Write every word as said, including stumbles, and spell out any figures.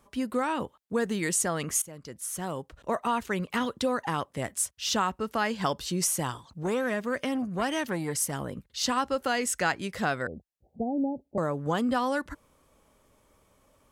you grow. Whether you're selling scented soap or offering outdoor outfits, Shopify helps you sell. Wherever and whatever you're selling, Shopify's got you covered. Sign up for a one dollar per